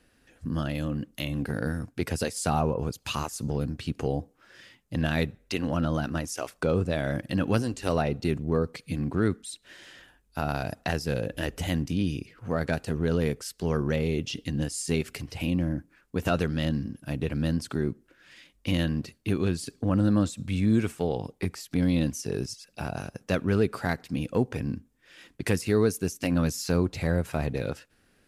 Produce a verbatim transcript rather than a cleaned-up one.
my own anger because I saw what was possible in people, and I didn't want to let myself go there. And it wasn't until I did work in groups uh, as a, an attendee where I got to really explore rage in this safe container with other men. I did a men's group, and it was one of the most beautiful experiences uh, that really cracked me open, because here was this thing I was so terrified of.